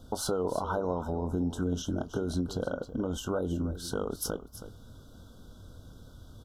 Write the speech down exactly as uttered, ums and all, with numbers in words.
also a high level of intuition that goes into most writing. So it's like